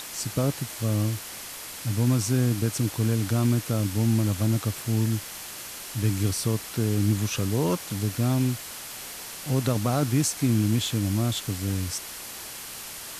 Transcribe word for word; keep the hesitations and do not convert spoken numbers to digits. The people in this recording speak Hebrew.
סיפרתי כבר, האלבום הזה בעצם כולל גם את האלבום הלבן הכפול בגרסות מבושלות, וגם עוד ארבעה דיסקים למי שממש כזה